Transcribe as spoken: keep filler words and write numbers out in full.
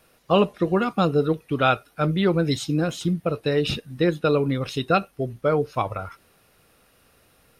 El programa de doctorat en biomedicina s'imparteix des de la Universitat Pompeu Fabra.